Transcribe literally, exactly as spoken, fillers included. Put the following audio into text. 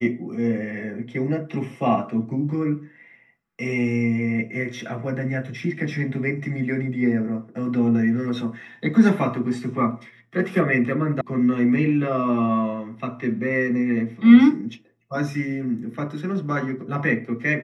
eh, che uno ha truffato Google e, e ci- ha guadagnato circa centoventi milioni di euro o dollari, non lo so. E cosa ha fatto questo qua? Praticamente ha mandato con email eh, fatte bene, f- Mm? s- cioè, quasi fatto se non sbaglio la P E C, ok?